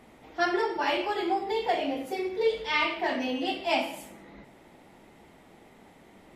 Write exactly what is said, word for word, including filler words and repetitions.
हम लोग y को रिमूव नहीं करेंगे, सिंपली ऐड कर देंगे s।